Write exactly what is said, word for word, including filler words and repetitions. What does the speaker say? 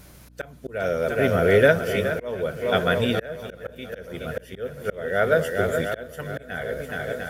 Temporada de primavera s'inclouen amanides de petites dimensions, de vegades confitats en vinagre.